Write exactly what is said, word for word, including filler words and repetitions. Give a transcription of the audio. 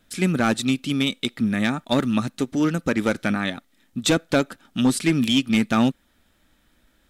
मुस्लिम राजनीति में एक नया और महत्वपूर्ण परिवर्तन आया। जब तक मुस्लिम लीग नेताओं